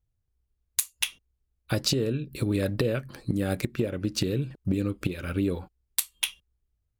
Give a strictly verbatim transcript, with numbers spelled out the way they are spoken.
acel i wi adek nyar ki pyera abicel bino pyera aryo.